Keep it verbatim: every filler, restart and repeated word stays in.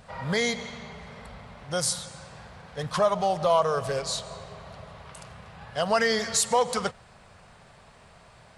meet this incredible daughter of his. And when he spoke to the